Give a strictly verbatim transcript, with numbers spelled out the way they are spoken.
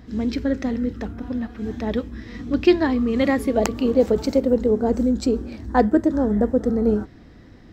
మంచి ఫలితాలు మీరు తప్పకుండా పొందుతారు. ముఖ్యంగా ఈ మీనరాశి వారికి రేపు వచ్చేటటువంటి ఉగాది నుంచి అద్భుతంగా ఉండబోతుందని